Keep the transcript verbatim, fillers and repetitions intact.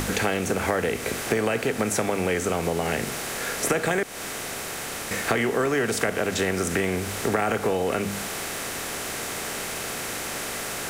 times and heartache. They like it when someone lays it on the line. So that kind of how you earlier described Etta James as being radical and